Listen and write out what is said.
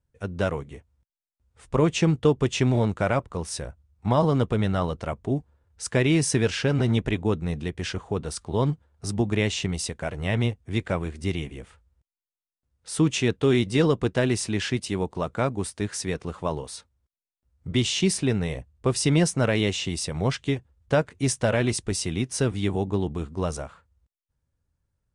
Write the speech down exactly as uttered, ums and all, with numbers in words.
от дороги. Впрочем, то, почему он карабкался, мало напоминало тропу, скорее совершенно непригодный для пешехода склон с бугрящимися корнями вековых деревьев. Сучья то и дело пытались лишить его клока густых светлых волос. Бесчисленные, повсеместно роящиеся мошки так и старались поселиться в его голубых глазах.